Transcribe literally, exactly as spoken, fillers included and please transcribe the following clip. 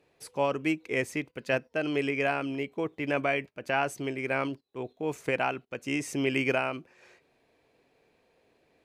ascorbic acid पचहत्तर milligram, nicotinamide पचास milligram, tocopherol पच्चीस मिलीग्राम,